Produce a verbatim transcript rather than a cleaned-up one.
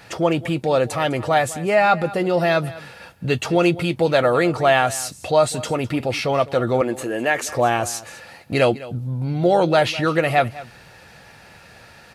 twenty people at a time in class. Yeah, but then you'll have the twenty people that are in class plus the twenty people showing up that are going into the next class. You know, more or less you're going to have